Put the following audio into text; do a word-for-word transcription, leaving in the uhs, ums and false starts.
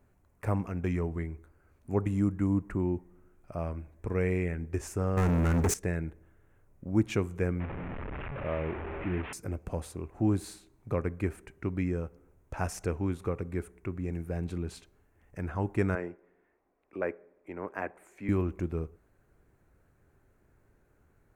come under your wing? What do you do to um, pray and discern and understand which of them uh, is an apostle? Who has got a gift to be a pastor? Who has got a gift to be an evangelist? And how can I, like, you know, add fuel to the